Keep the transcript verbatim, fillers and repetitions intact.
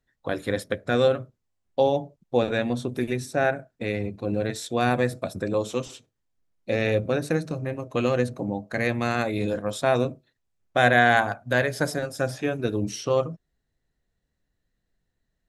cualquier espectador, o podemos utilizar eh, colores suaves, pastelosos. Eh, pueden ser estos mismos colores como crema y el rosado para dar esa sensación de dulzor